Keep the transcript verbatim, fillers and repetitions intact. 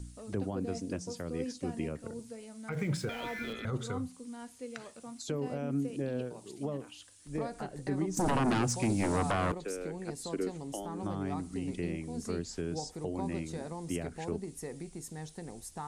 the one doesn't necessarily exclude the other. I think so. I hope so. So, um, uh, well, the, uh, the reason I'm asking you about uh, sort of online reading versus owning the actual